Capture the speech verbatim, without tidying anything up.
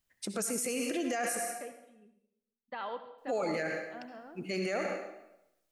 Tipo assim, sempre dessa Dar opção. escolha, Aham. entendeu?